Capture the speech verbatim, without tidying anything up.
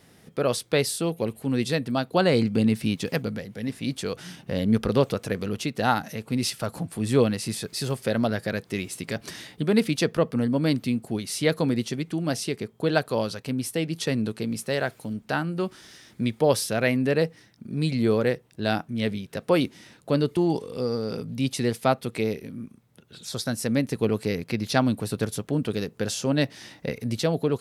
Però spesso qualcuno dice: senti, ma qual è il beneficio? E eh beh, il beneficio è il mio prodotto a tre velocità, e quindi si fa confusione, si, si sofferma alla caratteristica. Il beneficio è proprio nel momento in cui, sia come dicevi tu, ma sia che quella cosa che mi stai dicendo, che mi stai raccontando, mi possa rendere migliore la mia vita. Poi quando tu uh, dici del fatto che sostanzialmente quello che, che diciamo in questo terzo punto, che le persone, eh, diciamo quello